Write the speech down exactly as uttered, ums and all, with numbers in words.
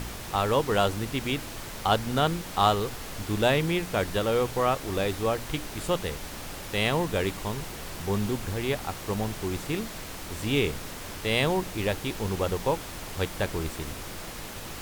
আৰৱ ৰাজনীতিবিদ আদনান আল-দুলাইমীৰ কাৰ্যালয়ৰ পৰা ওলাই যোৱাৰ ঠিক পিছতে তেওঁৰ গাড়ীখন বন্দুকধাৰীয়ে আক্ৰমণ কৰিছিল, যিয়ে তেওঁৰ ইৰাকী অনুবাদকক হত্যা কৰিছিল।